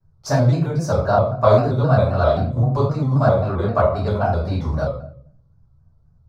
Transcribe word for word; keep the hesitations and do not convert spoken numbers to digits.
ഛത്തീസ്ഗഡ് സർക്കാർ പൈതൃക മരങ്ങളായി മുപ്പത്തിയൊന്ന് മരങ്ങളുടെ പട്ടിക കണ്ടെത്തിയിട്ടുണ്ട്.